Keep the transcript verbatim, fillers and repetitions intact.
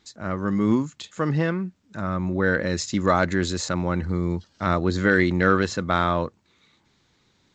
uh, removed from him, um, whereas Steve Rogers is someone who uh, was very nervous about